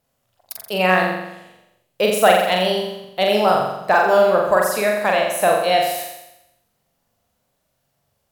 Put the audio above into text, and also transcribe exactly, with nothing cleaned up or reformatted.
And it's like any any loan. That loan reports to your credit. So if